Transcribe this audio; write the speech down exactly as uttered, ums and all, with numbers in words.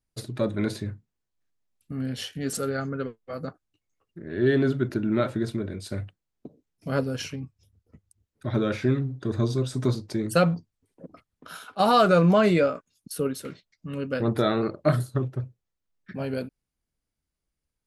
بتاعت فينيسيا. ماشي، يسأل يا عم اللي بعدها. ايه نسبة الماء في جسم الإنسان؟ واحد وعشرين. واحد وعشرين؟ انت بتهزر، ستة وستين. سب اه ده المية. سوري سوري، ماي باد. وانت. ماي باد.